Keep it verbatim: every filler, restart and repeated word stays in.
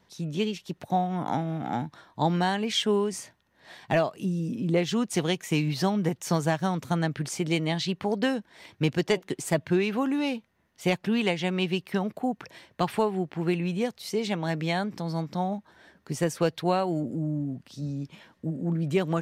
qui dirige, qui prend en, en, en main les choses. Alors, il, il ajoute, c'est vrai que c'est usant d'être sans arrêt en train d'impulser de l'énergie pour deux, mais peut-être que ça peut évoluer. C'est-à-dire que lui, il n'a jamais vécu en couple. Parfois, vous pouvez lui dire, tu sais, j'aimerais bien de temps en temps que ça soit toi ou, ou, qui, ou, ou lui dire, moi,